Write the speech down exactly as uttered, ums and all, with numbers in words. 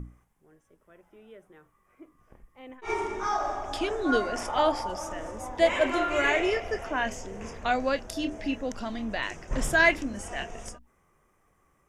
I want to say quite a few years now. And Kim Lewis also says that the variety of the classes are what keep people coming back, aside from the staff itself.